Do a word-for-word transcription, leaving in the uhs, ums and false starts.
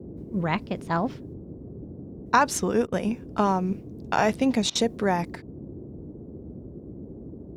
wreck itself? Absolutely. Um, I think a shipwreck